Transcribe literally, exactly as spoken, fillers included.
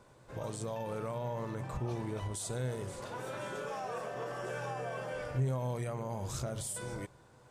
با زائران کوی حسین می آیم آخر سوی